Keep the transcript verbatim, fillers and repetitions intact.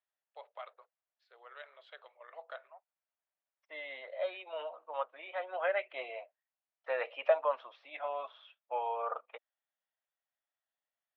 posparto. Se vuelven, no sé, como locas, ¿no? Sí, hay, como te dije, hay mujeres que se desquitan con sus hijos porque